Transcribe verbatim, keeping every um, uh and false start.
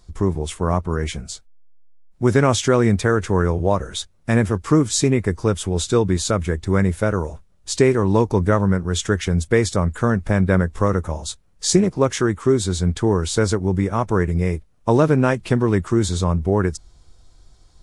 approvals for operations within Australian territorial waters, and if approved, scenic eclipse will still be subject to any federal, state or local government restrictions based on current pandemic protocols. Scenic Luxury Cruises and Tours says it will be operating eight, eleven night Kimberley cruises on board its